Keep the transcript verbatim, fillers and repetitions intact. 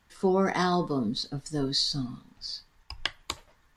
four albums of those songs.